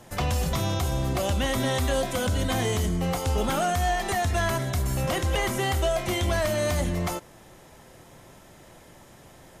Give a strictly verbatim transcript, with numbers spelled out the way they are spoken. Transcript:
Wamenendo tobina e, koma wende ba, efese bodi we.